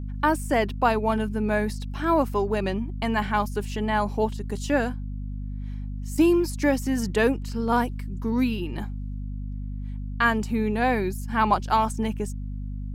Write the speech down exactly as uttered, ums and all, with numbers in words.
As said by one of the most powerful women in the house of Chanel Haute Couture, seamstresses don't like green. And who knows how much arsenic is